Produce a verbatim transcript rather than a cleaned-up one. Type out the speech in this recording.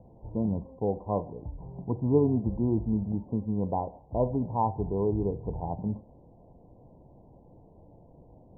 thing is full coverage. What you really need to do is you need to be thinking about every possibility that could happen